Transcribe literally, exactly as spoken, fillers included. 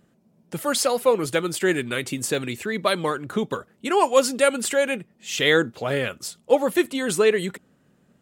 The first cell phone was demonstrated in nineteen seventy-three by Martin Cooper. You know what wasn't demonstrated? Shared plans. Over fifty years later, you can